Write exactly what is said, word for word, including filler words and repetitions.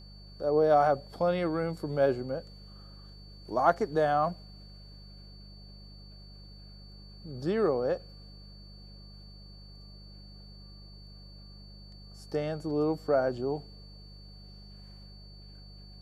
That way I have plenty of room for measurement. Lock it down. Zero it. Stand's a little fragile.